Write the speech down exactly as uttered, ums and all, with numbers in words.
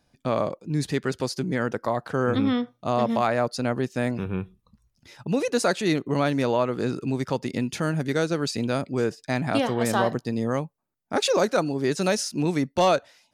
uh, newspaper is supposed to mirror the Gawker mm-hmm. Uh, mm-hmm. buyouts and everything. Mm-hmm. A movie this actually reminded me a lot of is a movie called The Intern. Have you guys ever seen that with Anne Hathaway yeah, and Robert it. De Niro? I actually like that movie. It's a nice movie, but